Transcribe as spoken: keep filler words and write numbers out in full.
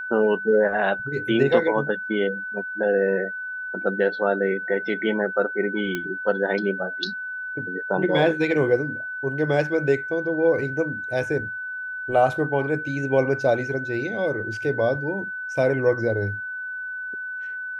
तो तो यार दे, टीम देखा तो क्या? बहुत अच्छी है, मतलब मतलब जायसवाल है, इतनी अच्छी टीम है पर फिर भी ऊपर जा ही नहीं पाती राजस्थान उनके मैच रॉयल्स। देख रहे हो क्या तुम? उनके मैच में देखता हूँ तो वो एकदम ऐसे लास्ट में पहुंच रहे, तीस बॉल में चालीस रन चाहिए और उसके बाद वो सारे लुढ़क जा रहे हैं।